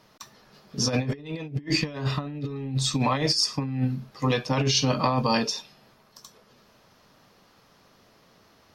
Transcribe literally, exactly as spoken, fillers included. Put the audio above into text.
Seine wenigen Bücher handeln zumeist von proletarischer Arbeit.